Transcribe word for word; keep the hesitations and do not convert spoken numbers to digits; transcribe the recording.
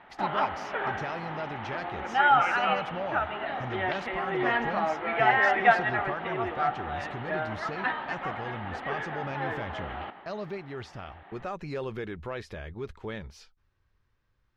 sixty bucks, Italian leather jackets, no, and so much more. And the yeah, best part about Prince, they exclusively partner with factories committed to safe, ethical, and responsible manufacturing. Elevate your style without the elevated price tag with Quince.